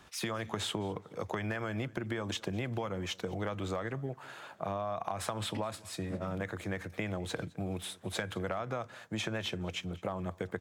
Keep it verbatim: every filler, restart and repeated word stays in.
Svi oni koji, su, koji nemaju ni prebivalište, ni boravište u gradu Zagrebu, a, a samo su vlasnici nekakvih nekretnina u, u, u centru grada, više neće moći imati pravo na P P